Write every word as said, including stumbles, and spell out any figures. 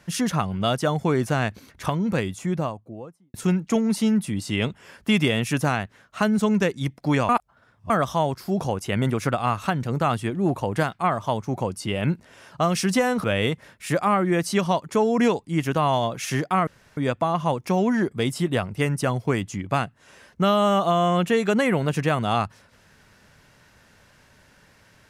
市场呢将会在城北区的国际村中心举行，地点是在한성대 입구역二号出口前面就是了啊，汉城大学入口站二号出口前。嗯，时间为十二月七号周六一直到十二月八号周日，为期两天将会举办。那呃，这个内容呢是这样的啊。